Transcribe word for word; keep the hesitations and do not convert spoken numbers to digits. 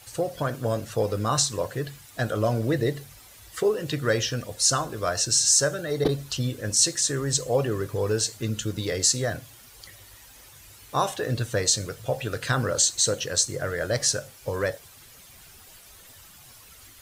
four point one for the master locket, and along with it, full integration of Sound Devices seven eighty-eight T and six series audio recorders into the A C N. After interfacing with popular cameras such as the Arri Alexa or Red